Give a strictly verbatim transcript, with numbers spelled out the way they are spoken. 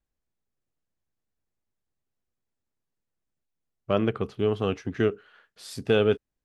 Ben de katılıyorum sana çünkü site evet